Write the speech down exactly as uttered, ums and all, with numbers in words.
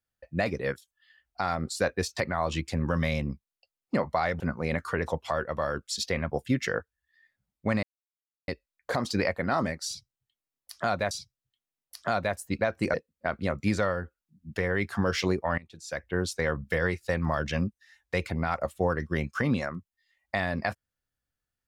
negative, um, so that this technology can remain, you know, vibrantly and a critical part of our sustainable future. When it, it comes to the economics, uh, that's uh, that's the that's the uh, you know these are very commercially oriented sectors. They are very thin margin. They cannot afford a green premium, and